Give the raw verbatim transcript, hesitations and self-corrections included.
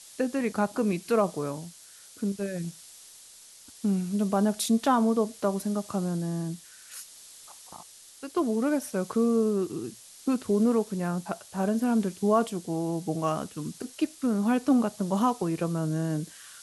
때들이 가끔 있더라고요. 근데 음 근데 만약 진짜 아무도 없다고 생각하면은 또 모르겠어요. 그 그 돈으로 그냥 다 다른 사람들 도와주고 뭔가 좀 뜻깊은 활동 같은 거 하고 이러면은